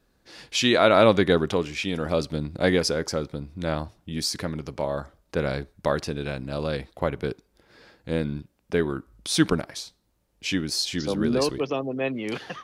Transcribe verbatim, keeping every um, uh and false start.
She, I, I don't think I ever told you, she and her husband, I guess ex-husband now, used to come into the bar that I bartended at in L A quite a bit. And they were super nice. She was, she was so really milk sweet. Was on the menu.